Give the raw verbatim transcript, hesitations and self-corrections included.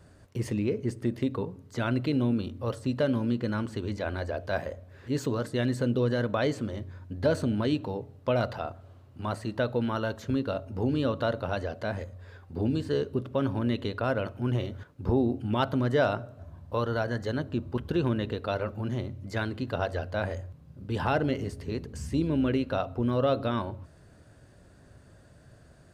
इसलिए इस तिथि को जानकी नवमी और सीता नवमी के नाम से भी जाना जाता है। इस वर्ष यानी सन दो हज़ार बाईस में दस मई को पड़ा था। माँ सीता को माँ लक्ष्मी का भूमि अवतार कहा जाता है। भूमि से उत्पन्न होने के कारण उन्हें भू मातमजा और राजा जनक की पुत्री होने के कारण उन्हें जानकी कहा जाता है। बिहार में स्थित सीममढ़ी का पुनौरा गांव